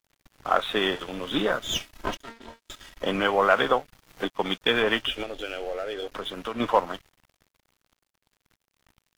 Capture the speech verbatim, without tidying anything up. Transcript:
hace unos días, en Nuevo Laredo, el Comité de Derechos Humanos de Nuevo Laredo presentó un informe